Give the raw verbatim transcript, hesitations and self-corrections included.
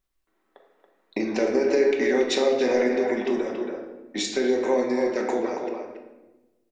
Internetek iraultza baten egin du kultura, histeriako handienetako bat.